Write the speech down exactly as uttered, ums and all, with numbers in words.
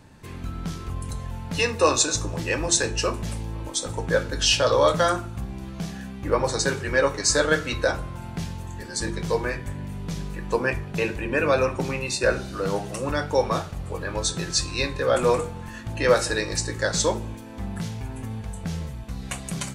Y entonces, como ya hemos hecho, vamos a copiar Text Shadow acá y vamos a hacer primero que se repita, es decir, que tome, que tome el primer valor como inicial, luego con una coma ponemos el siguiente valor, que va a ser en este caso